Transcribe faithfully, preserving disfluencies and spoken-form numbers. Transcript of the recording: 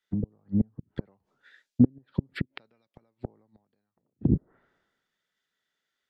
Bologna, però, venne sconfitta dalla Pallavolo Modena.